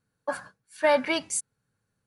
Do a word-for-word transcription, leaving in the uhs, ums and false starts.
of Frederick